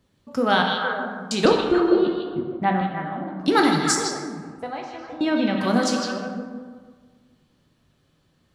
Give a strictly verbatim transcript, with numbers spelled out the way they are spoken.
僕はじゅうろっぷんなのか今なりました。金曜日のこの時期